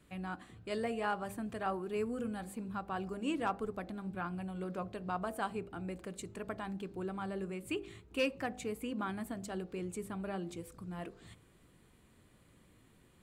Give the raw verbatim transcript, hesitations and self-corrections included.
ఎల్లయ్య, వసంతరావు, రేవూరు నరసింహ పాల్గొని రాపూరు పట్టణం ప్రాంగణంలో డాక్టర్ బాబాసాహెబ్ అంబేద్కర్ చిత్రపటానికి పూలమాలలు వేసి కేక్ కట్ చేసి బాణసంచాలు పేల్చి సంబరాలు చేసుకున్నారు.